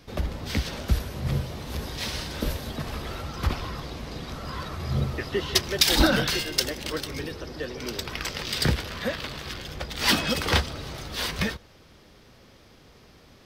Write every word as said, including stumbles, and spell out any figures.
If this shipment will make it in the next twenty minutes, I'm telling you.